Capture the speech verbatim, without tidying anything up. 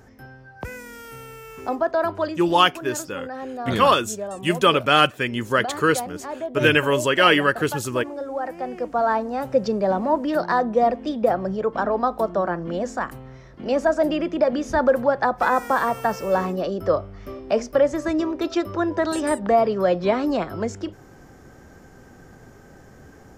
Empat orang polisi. You'll like this though, because you've done a bad thing, you've wrecked Christmas, but then everyone's like, oh, you wrecked Christmas, and like. Mengeluarkan kepalanya ke jendela mobil agar tidak menghirup aroma kotoran Mesa. Mesa sendiri tidak bisa berbuat apa-apa atas ulahnya itu. Ekspresi senyum kecut pun terlihat dari wajahnya, meski